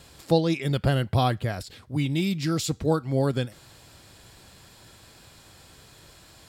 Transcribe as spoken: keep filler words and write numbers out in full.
fully independent podcast. We need your support more than